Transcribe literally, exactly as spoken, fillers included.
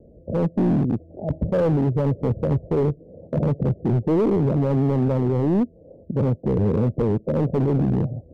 après les jeunes sont censés rencontrer, il y a même dans le pays, donc on peut éteindre les lumières.